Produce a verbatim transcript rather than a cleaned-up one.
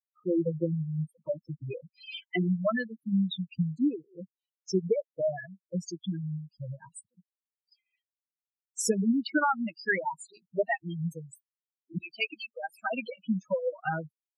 creative than you're supposed to do. And one of the things you can do to get there is to turn on your curiosity. So when you turn on the curiosity, what that means is when you take a deep breath, try to get control of